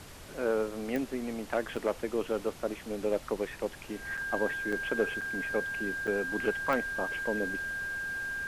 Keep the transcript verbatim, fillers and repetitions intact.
Między innymi także dlatego, że dostaliśmy dodatkowe środki, a właściwie przede wszystkim środki z budżetu państwa. Przypomnę